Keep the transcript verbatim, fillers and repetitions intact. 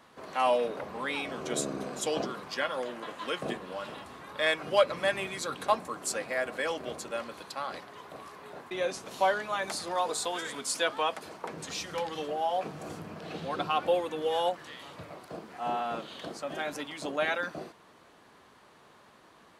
how a Marine or just soldier in general would have lived in one, and what amenities or comforts they had available to them at the time. Yeah, this is the firing line. This is where all the soldiers would step up to shoot over the wall or to hop over the wall. Uh, sometimes they'd use a ladder.